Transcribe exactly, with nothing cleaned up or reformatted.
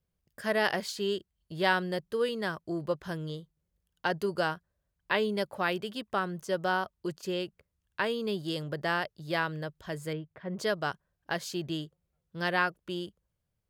ꯈꯔ ꯑꯁꯤ ꯌꯥꯝꯅ ꯇꯣꯏꯅ ꯎꯕ ꯐꯪꯢ, ꯑꯗꯨꯒ ꯑꯩꯅ ꯈ꯭ꯋꯥꯏꯗꯒꯤ ꯄꯥꯝꯖꯕ ꯎꯆꯦꯛ ꯑꯩꯅ ꯌꯦꯡꯕꯗ ꯌꯥꯝꯅ ꯐꯖꯩ ꯈꯟꯖꯕ ꯑꯁꯤꯗꯤ ꯉꯥꯔꯥꯛꯄꯤ꯫